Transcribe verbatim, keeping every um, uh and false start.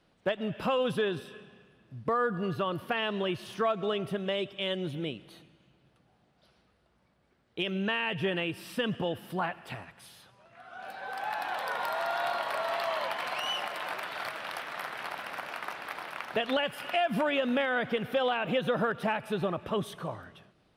that imposes burdens on families struggling to make ends meet. Imagine a simple flat tax. That lets every American fill out his or her taxes on a postcard.